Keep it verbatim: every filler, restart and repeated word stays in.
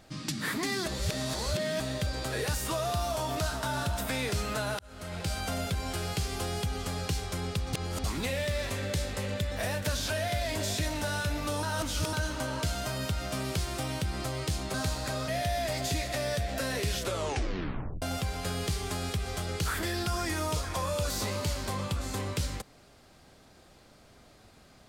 Я словно от вина. Мне эта женщина нужна. Речи этой жду. Хмельную осень.